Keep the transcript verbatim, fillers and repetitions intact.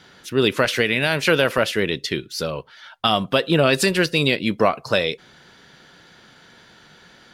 It's really frustrating. And I'm sure they're frustrated too. So, um, but, you know, it's interesting that you brought Clay.